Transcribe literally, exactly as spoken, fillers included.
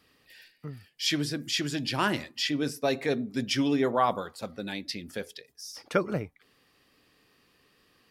Mm. She was a, she was a giant. She was like a, the Julia Roberts of the nineteen fifties. Totally.